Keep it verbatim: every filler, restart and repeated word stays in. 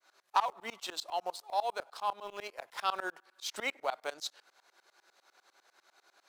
outreaches almost all the commonly encountered street weapons